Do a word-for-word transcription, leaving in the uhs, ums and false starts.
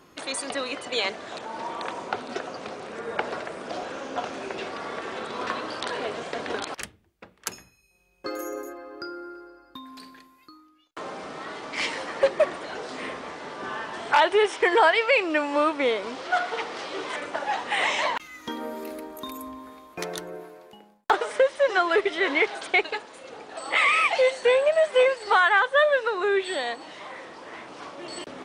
Face until we get to the end. Aldous, you're not even moving. How's this an illusion? You're staying, you're staying in the same spot. How's that an illusion?